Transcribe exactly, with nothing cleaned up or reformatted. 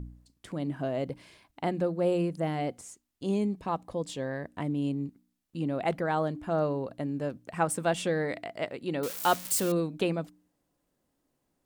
twinhood and the way that in pop culture, I mean, you know, Edgar Allan Poe and the House of Usher, uh, you know, up to Game of